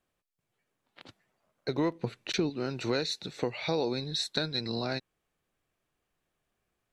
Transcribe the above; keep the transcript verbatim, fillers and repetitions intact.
A group of children dressed for Halloween stand in line.